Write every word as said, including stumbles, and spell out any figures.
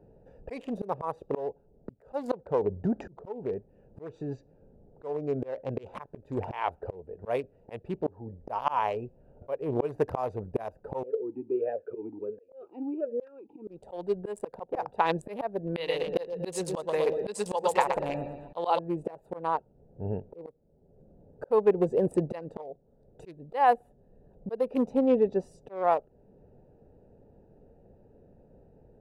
Patients in the hospital, because of COVID, due to COVID, versus going in there and they happen to have COVID, right? And people who die, but it was the cause of death COVID, or did they have COVID when they... Well, and we have now, it can be told this a couple yeah. of times. They have admitted that this, this is what they, this is what was happening. A lot of these deaths were not... Mm-hmm. They were, COVID was incidental to the death, but they continue to just stir up